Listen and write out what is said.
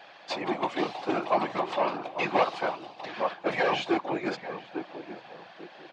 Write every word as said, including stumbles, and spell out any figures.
Sim, amigo ouvinte, ao microfone Eduardo Ferro, a viagem da coligação.